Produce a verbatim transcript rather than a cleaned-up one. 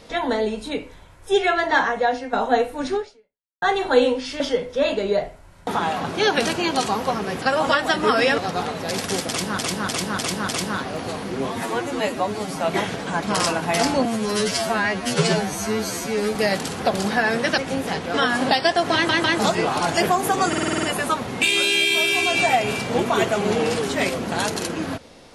正门离去。记者问到阿娇是否會復出時，安妮回應是是這個月。因為佢都傾一個廣告係咪？佢好關心佢啊！個牛仔褲咁下咁下咁下咁下咁下嗰個，嗰啲咪廣告時候都拍拖㗎啦，係啊。咁會唔會快啲有少少嘅動向一個經常咗？大家都關關關住。你放心啦，你小心，你放心啦，即係好快就會出嚟同大家見面。